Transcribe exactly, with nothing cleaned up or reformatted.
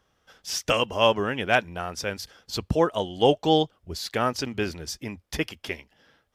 StubHub or any of that nonsense. Support a local Wisconsin business in Ticket King.